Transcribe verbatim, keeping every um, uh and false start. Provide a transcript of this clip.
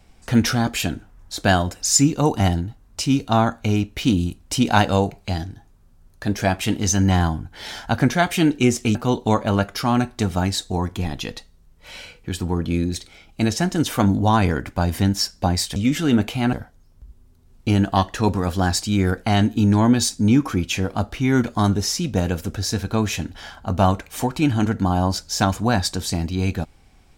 Contraption, spelled C O N T R A P T I O N. Contraption is a noun. A contraption is a vehicle or electronic device or gadget. Here's the word used in a sentence from Wired by Vince Beister, usually mechanical. In October of last year, an enormous new creature appeared on the seabed of the Pacific Ocean, about fourteen hundred miles southwest of San Diego.